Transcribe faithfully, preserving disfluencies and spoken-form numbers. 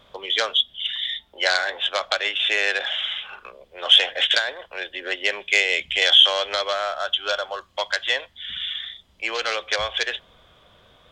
comissions ja ens va parèixer, no sé, estrany, és dir, veiem que, que això anava a ajudar a molt poca gent, i bueno, el que vam fer és